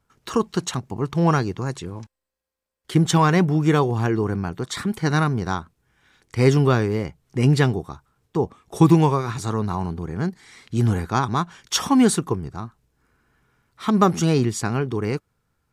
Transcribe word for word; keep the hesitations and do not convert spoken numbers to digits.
트로트 창법을 동원하기도 하죠. 김청완의 무기라고 할 노랫말도 참 대단합니다. 대중가요에 냉장고가 또 고등어가 가사로 나오는 노래는 이 노래가 아마 처음이었을 겁니다. 한밤중의 일상을 노래에